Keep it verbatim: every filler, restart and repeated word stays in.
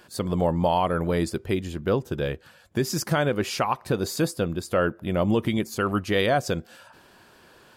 some of the more modern ways that pages are built today. This is kind of a shock to the system to start, you know, I'm looking at Server dot J S and